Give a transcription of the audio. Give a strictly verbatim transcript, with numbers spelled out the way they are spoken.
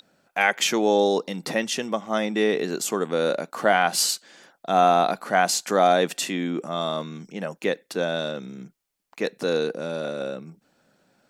actual intention behind it? Is it sort of a, a crass, uh, a crass drive to, um, you know, get um, get the um,